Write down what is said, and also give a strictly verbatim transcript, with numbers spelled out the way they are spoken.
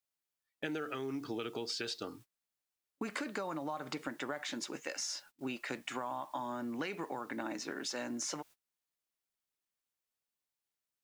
and their own political system. We could go in a lot of different directions with this. We could draw on labor organizers and civil